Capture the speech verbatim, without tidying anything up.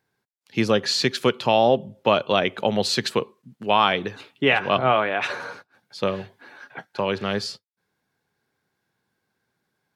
He's like six foot tall, but like almost six foot wide. Yeah. Well. Oh, yeah. So it's always nice.